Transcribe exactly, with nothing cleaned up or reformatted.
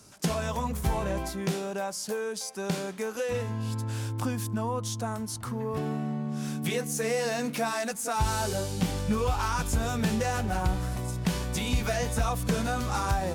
Teuerung vor der Tür, das höchste Gericht prüft Notstandskur. Wir zählen keine Zahlen, nur Atem in der Nacht. Die Welt auf dünnem Eis,